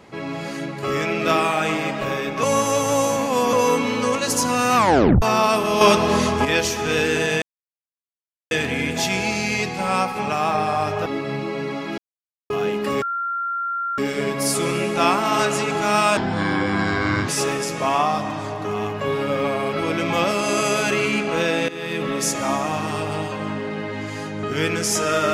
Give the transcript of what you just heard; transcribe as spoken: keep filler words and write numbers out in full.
Când ai pe Domnul Sabaot, ești fericit aflat. Hai cât sunt azi care se zbat ca părul mării pe uscat, însă